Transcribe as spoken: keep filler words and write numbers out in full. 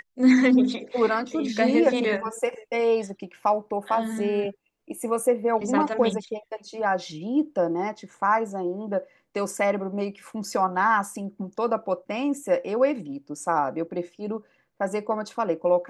Durante o E ficar dia, o que que revirando. você fez, o que que faltou fazer. Ah. E se você vê alguma coisa Exatamente. que ainda te agita, né, te faz ainda teu cérebro meio que funcionar, assim, com toda a potência, eu evito, sabe. Eu prefiro fazer como eu te falei, colocar